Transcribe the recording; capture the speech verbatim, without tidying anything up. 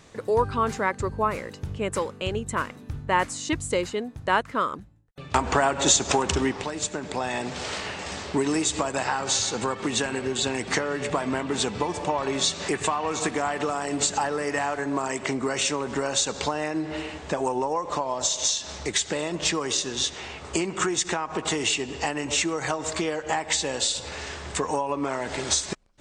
or contract required. Cancel anytime. That's ShipStation dot com. I'm proud to support the replacement plan released by the House of Representatives and encouraged by members of both parties. It follows the guidelines I laid out in my congressional address, a plan that will lower costs, expand choices, increase competition, and ensure health care access for all Americans.